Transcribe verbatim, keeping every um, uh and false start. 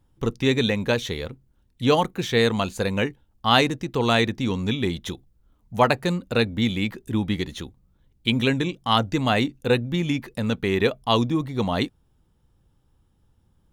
പ്രത്യേക Lancashire, Yorkshire മത്സരങ്ങൾ ആയിരത്തി തൊള്ളായിരത്തിയൊന്നിൽ ലയിച്ചു, വടക്കൻ റഗ്ബി ലീഗ് രൂപീകരിച്ചു. ഇംഗ്ലണ്ടിൽ ആദ്യമായി റഗ്ബി ലീഗ് എന്ന പേര് ഔദ്യോഗികമായി